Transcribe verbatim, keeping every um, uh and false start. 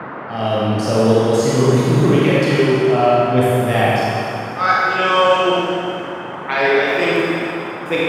Um, so we'll, we'll see where we, where we get to uh, with that. Uh, you know, I, I think I think